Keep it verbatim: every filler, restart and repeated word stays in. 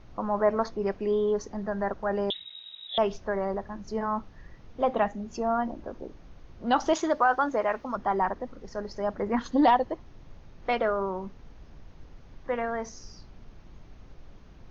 como ver los videoclips, entender cuál es la historia de la canción, la transmisión. Entonces, no sé si se puede considerar como tal arte, porque solo estoy apreciando el arte, pero, pero es